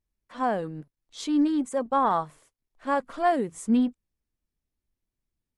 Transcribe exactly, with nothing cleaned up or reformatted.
home. She needs a bath. Her clothes need